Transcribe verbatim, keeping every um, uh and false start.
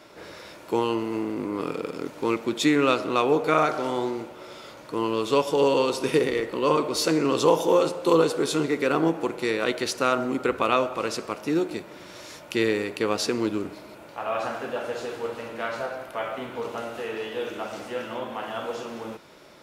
Con, con el cuchillo en la, en la boca, con, con los ojos, de, con, lo, con sangre en los ojos, todas las expresiones que queramos, porque hay que estar muy preparados para ese partido que, que, que va a ser muy duro. Hablabas antes de hacerse fuerte en casa, parte importante de ello es la afición, ¿no? Mañana puede ser un buen